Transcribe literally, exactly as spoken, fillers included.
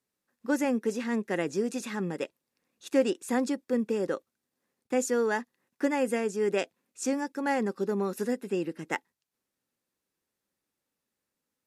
午前くじはんからじゅういちじはんまで、ひとりさんじゅっぷん程度。対象は区内在住で就学前の子どもを育てている方、